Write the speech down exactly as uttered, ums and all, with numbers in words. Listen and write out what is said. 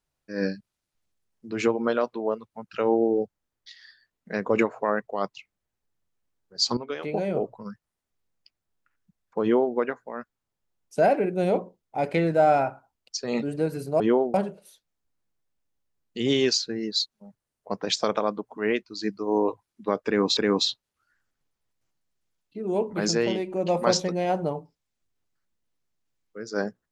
é, do jogo melhor do ano contra o é, God of War quatro. Mas só não ganhou Quem por ganhou? pouco, né? Foi o God of War. Sério, ele ganhou? Aquele da Sim, dos deuses foi o. nórdicos? Isso, isso. Conta a história lá do Kratos e do, do Atreus. Atreus. Que louco, bicho, Mas eu não aí, sabia que o God of War mas, tinha ganhado, não. pois é.